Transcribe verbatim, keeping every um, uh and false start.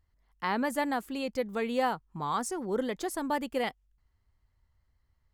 Amazon affiliated வழியா மாசம் ஒரு லட்சம் சம்பாதிக்கிறேன்.